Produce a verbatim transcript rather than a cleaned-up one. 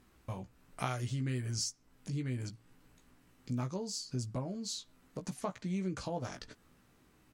Oh, uh, he made his he made his knuckles, his bones. What the fuck do you even call that?